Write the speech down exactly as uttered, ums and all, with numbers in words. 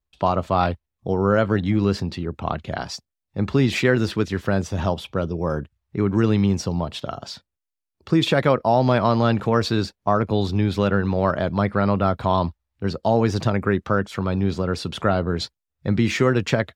Spotify, or wherever you listen to your podcast. And please share this with your friends to help spread the word. It would really mean so much to us. Please check out all my online courses, articles, newsletter, and more at mike reino dot com. There's always a ton of great perks for my newsletter subscribers. And be sure to check